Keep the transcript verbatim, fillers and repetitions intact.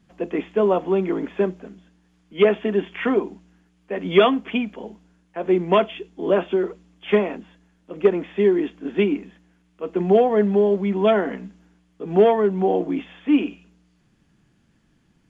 that they still have lingering symptoms. Yes, it is true that young people have a much lesser chance of getting serious disease. But the more and more we learn, the more and more we see